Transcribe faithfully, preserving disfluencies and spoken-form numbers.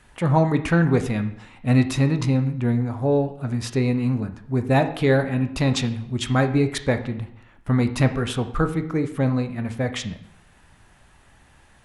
Home returned with him and attended him during the whole of his stay in England, with that care and attention which might be expected from a temper so perfectly friendly and affectionate.